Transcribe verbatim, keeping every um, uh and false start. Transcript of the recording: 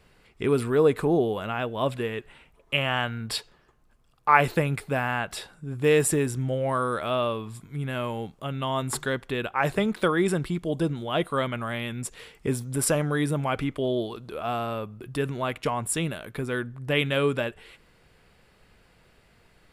It was really cool, and I loved it. And I think that this is more of, you know, a non-scripted. I think the reason people didn't like Roman Reigns is the same reason why people uh, didn't like John Cena, because they they know that